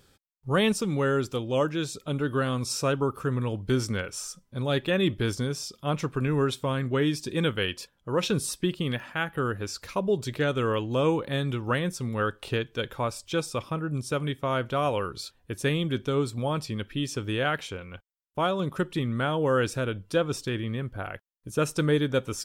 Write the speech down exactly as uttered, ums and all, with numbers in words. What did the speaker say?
Ransomware is the largest underground cybercriminal business, and like any business, entrepreneurs find ways to innovate. A Russian-speaking hacker has cobbled together a low-end ransomware kit that costs just one hundred seventy-five dollars. It's aimed at those wanting a piece of the action. File encrypting malware has had a devastating impact. It's estimated that the